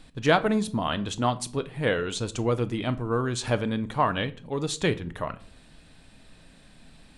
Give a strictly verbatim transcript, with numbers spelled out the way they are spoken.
The Japanese mind does not split hairs as to whether the emperor is heaven incarnate or the state incarnate.